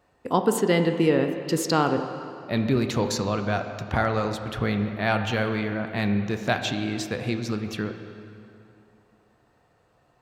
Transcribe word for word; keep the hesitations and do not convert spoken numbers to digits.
The opposite end of the earth to start it. And Billy talks a lot about the parallels between our Joe era and the Thatcher years that he was living through it.